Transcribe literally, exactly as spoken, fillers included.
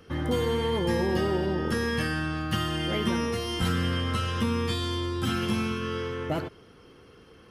Wait a minute. Back.